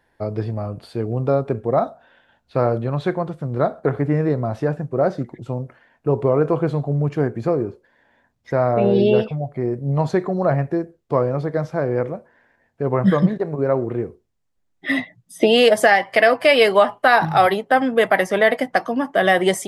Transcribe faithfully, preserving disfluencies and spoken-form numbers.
la decimasegunda temporada. O sea, yo no sé cuántas tendrá, pero es que tiene demasiadas temporadas y son, lo peor de todo es que son con muchos episodios. O sea, ya Sí, como que no sé cómo la gente todavía no se cansa de verla, pero por ejemplo a mí ya me hubiera aburrido. sí, o sea, creo que llegó hasta, ahorita me pareció leer que está como hasta la diez